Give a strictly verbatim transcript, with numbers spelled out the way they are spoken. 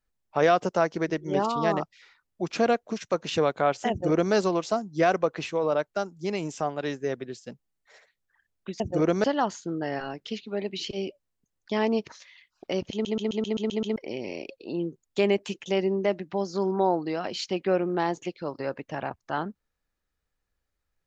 Hayatı takip edebilmek için. Ya Yani uçarak kuş bakışı bakarsın. evet, Görünmez olursan yer bakışı olaraktan yine insanları izleyebilirsin. Biz evet. görünmez Güzel aslında ya. Keşke böyle bir şey yani e, film film film film film film e, in- genetiklerinde bir bozulma oluyor. İşte görünmezlik oluyor bir taraftan.